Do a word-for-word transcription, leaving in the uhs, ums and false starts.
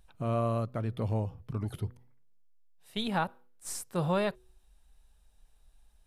tady toho produktu. Fíhat z toho, jak